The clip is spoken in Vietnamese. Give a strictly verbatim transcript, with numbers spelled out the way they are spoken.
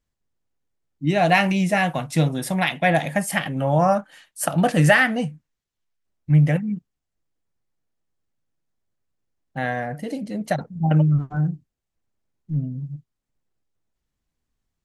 Ý là đang đi ra quảng trường rồi xong lại quay lại khách sạn, nó sợ mất thời gian đi. Mình đang đi. À thế thì cũng chẳng còn. Ừ.